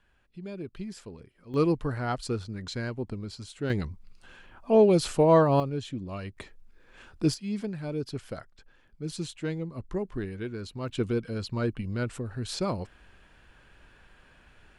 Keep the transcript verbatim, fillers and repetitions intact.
He met it peacefully, a little perhaps as an example to Missus Stringham. "Oh, as far on as you like." This even had its effect. Missus Stringham appropriated as much of it as might be meant for herself,